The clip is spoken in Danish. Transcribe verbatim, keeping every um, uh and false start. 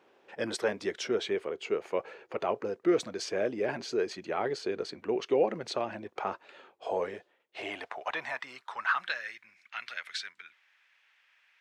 administrerende direktør, chefredaktør for, for Dagbladet Børsen, og det særlige er, at han sidder i sit jakkesæt og sin blå skjorte, men så har han et par høje hæle på. Og den her, det er ikke kun ham, der er i den. Andre er for eksempel